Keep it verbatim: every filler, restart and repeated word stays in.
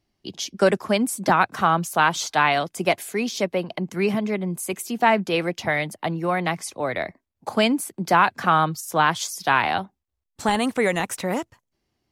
Go to quince.com slash style to get free shipping and three sixty-five day returns on your next order. Quince.com slash style. Planning for your next trip?